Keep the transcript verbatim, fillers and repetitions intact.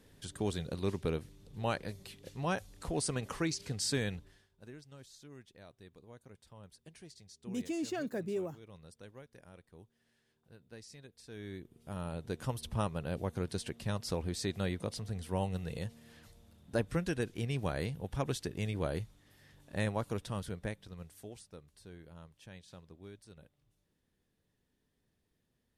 which is causing a little bit of might might cause some increased concern. There is no sewerage out there, but the Waikato Times, interesting story. Bikin shan kabewa. On this, they wrote the article. Uh, they sent it to uh, the comms department at Waikato District Council, who said, "No, you've got some things wrong in there." They printed it anyway, or published it anyway, and Waikato Times went back to them and forced them to um, change some of the words in it.